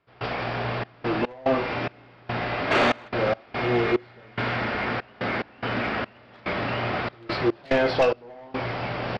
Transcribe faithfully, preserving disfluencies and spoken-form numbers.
The fans started blowing.